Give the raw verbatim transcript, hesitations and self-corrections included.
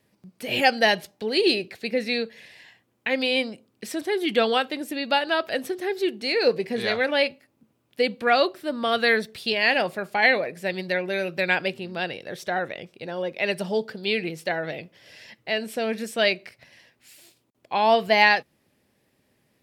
damn, that's bleak, because you, I mean, sometimes you don't want things to be buttoned up, and sometimes you do, because yeah. they were like, they broke the mother's piano for firewood, because I mean, they're literally, they're not making money, they're starving, you know, like, and it's a whole community starving, and so just like all that